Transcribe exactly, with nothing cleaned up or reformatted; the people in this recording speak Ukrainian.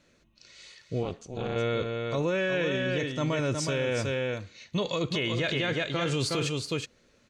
От, От, е, але, але, як на мене, як це... це... Ну, окей, ну, окей я, я, я кажу з точки